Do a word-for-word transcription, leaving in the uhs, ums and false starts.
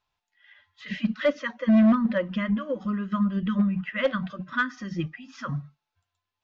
Ce fut très certainement un cadeau relevant de dons mutuels entre princes et puissants.